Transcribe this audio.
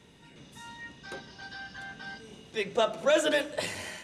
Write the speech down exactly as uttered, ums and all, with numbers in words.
Big Papa President.